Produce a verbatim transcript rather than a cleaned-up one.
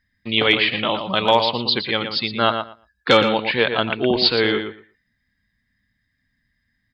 continuation of my last one, so if you haven't seen that, go and watch it. And also,